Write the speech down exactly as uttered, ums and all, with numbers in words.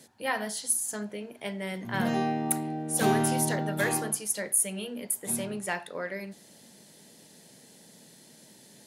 yeah, that's just something. And then, um, so once you start the verse, once you start singing, it's the same exact order.